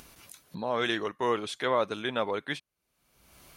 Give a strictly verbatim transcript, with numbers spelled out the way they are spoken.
Maaülikool pöördus kevadel linna poole küsimusega,